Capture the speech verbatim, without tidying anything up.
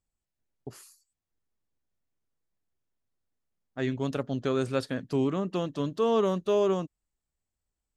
Uf, hay un contrapunteo de Slash que... Turun, tun, tun, turun, turun.